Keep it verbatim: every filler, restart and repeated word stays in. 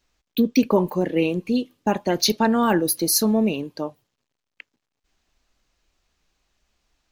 Tutti i concorrenti partecipano allo stesso momento.